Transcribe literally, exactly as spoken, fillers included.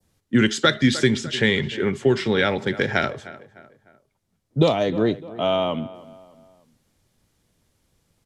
You would expect these things to change, and unfortunately, I don't think they have. No, I agree. Um,